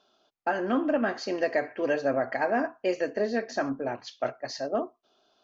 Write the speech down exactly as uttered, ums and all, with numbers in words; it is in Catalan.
El nombre màxim de captures de becada és de tres exemplars per caçador.